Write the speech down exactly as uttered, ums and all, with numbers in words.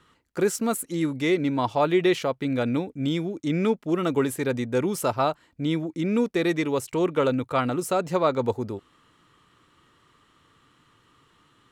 Christmas ಈವ್ಗೆ ನಿಮ್ಮ holiday shopping ಅನ್ನು ನೀವು ಇನ್ನೂ ಪೂರ್ಣಗೊಳಿಸಿರದಿದ್ದರೂ ಸಹ, ನೀವು ಇನ್ನೂ ತೆರೆದಿರುವ ಸ್ಟೋರ್ಗಳನ್ನು ಕಾಣಲು ಸಾಧ್ಯವಾಗಬಹುದು.